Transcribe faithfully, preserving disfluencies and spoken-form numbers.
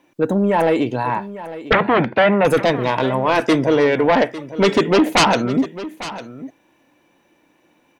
แล้วต้องมีอะไรอีกล่ะก็ตื่นเต้นเราจะแต่งงานแล้วว่าริมทะเลด้วยไม่คิดไม่ฝัน